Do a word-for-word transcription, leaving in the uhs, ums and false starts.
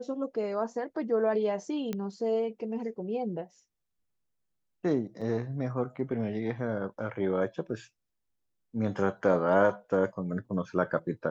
eso es lo que debo hacer, pues yo lo haría así. No sé qué me recomiendas. Sí, es mejor que primero llegues a, a Riohacha, pues mientras te adaptas, cuando conoces la capital